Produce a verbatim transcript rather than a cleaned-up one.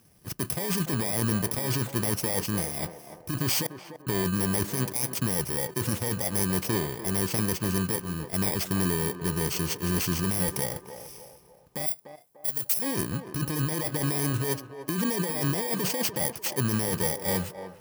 It's because of the rhyme and because of Without You Out Now, people said Gordon and they think ex-murderer, if you've heard that name at all. I know some listeners in Britain are not as familiar with this as, as this is in America. But at the time, people had made up their minds that even though there are no other suspects in the murder of